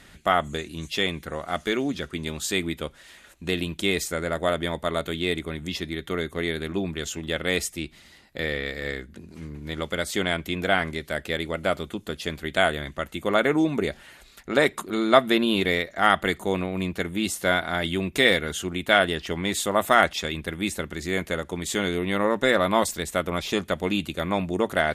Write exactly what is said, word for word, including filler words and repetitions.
pub in centro a Perugia, quindi è un seguito dell'inchiesta della quale abbiamo parlato ieri con il vice direttore del Corriere dell'Umbria sugli arresti eh, nell'operazione anti-'ndrangheta che ha riguardato tutto il centro Italia, ma in particolare l'Umbria. L'Avvenire apre con un'intervista a Juncker: sull'Italia ci ho messo la faccia, intervista al Presidente della Commissione dell'Unione Europea, la nostra è stata una scelta politica non burocratica.